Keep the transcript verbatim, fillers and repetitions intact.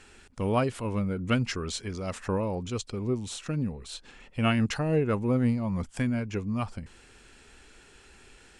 The life of an adventurous is, after all, just a little strenuous, and I am tired of living on the thin edge of nothing.